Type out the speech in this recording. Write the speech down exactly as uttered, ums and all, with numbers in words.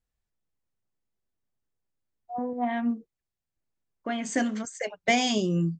É, conhecendo você bem.